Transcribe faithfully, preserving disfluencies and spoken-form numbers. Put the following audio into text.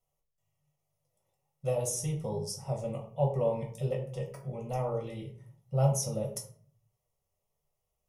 Their sepals have an oblong, elliptic or narrowly lanceolate